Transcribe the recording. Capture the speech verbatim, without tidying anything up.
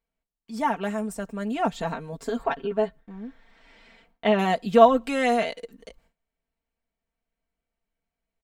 jävla hemskt att man gör så här mot sig själv. Mm. Eh, jag... Eh,